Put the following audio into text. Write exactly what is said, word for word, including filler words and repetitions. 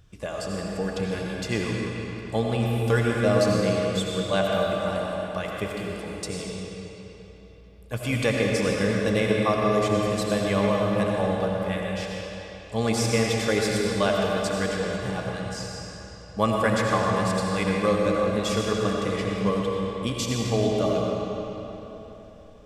two thousand in fourteen ninety-two, only thirty thousand natives were left on the island by fifteen fourteen. A few decades later, the native population of Hispaniola had all but vanished. Only scant traces were left of its original inhabitants. One French colonist later wrote that on his sugar plantation, quote, "Each new hole dug